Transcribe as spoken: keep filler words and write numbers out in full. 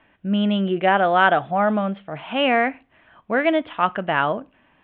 meaning you got a lot of hormones for hair, we're going to talk about